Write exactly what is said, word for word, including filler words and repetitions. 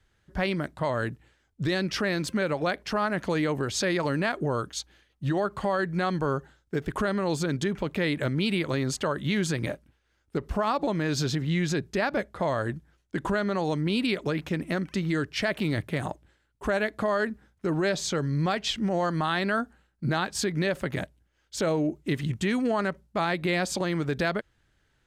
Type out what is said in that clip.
payment card, then transmit electronically over cellular networks your card number that the criminals then duplicate immediately and start using it. The problem is, is if you use a debit card, the criminal immediately can empty your checking account. Credit card, the risks are much more minor, not significant. So if you do want to buy gasoline with a debit,